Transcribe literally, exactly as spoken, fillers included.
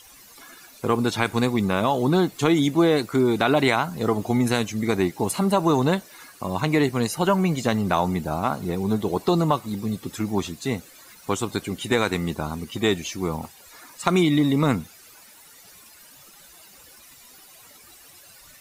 여러분들 잘 보내고 있나요? 오늘 저희 이 부에 그 날라리야 여러분 고민사연 준비가 돼 있고 삼, 사 부에 오늘 어, 한겨레 신문의 서정민 기자님 나옵니다. 예, 오늘도 어떤 음악 이분이 또 들고 오실지 벌써부터 좀 기대가 됩니다. 한번 기대해 주시고요. 삼이일일님은